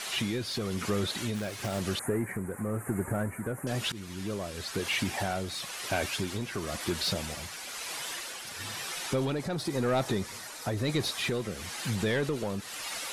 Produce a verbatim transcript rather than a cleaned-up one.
she is so engrossed in that conversation that most of the time she doesn't actually realize that she has actually interrupted someone. But when it comes to interrupting, I think it's children. They're the ones